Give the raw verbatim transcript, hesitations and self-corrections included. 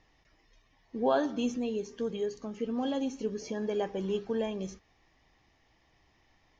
Walt Disney Studios confirmó la distribución de la película en Estados Unidos.